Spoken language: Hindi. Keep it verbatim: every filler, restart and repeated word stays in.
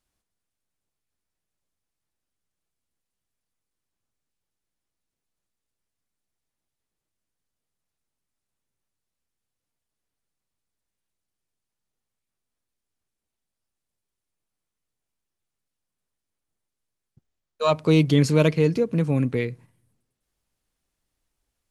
तो आप कोई गेम्स वगैरह खेलते हो अपने फ़ोन पे?